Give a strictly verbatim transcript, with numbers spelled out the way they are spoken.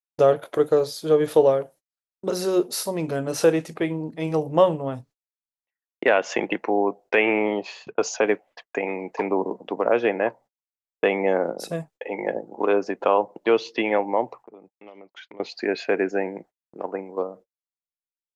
Dark, por acaso, já ouvi falar. Mas, eh, se não me engano, a série é tipo em, em alemão, não é? Yeah, assim, tipo, tens a série tipo, tem, tem du- dublagem, né? Tem eh, Sim. em eh, inglês e tal. Eu assisti em alemão, porque normalmente costumo assistir as séries em, na língua